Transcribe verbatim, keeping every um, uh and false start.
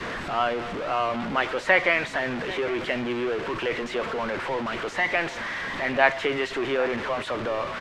uh, um, microseconds, and here we can give you a put latency of two hundred four microseconds, and that changes to here in terms of the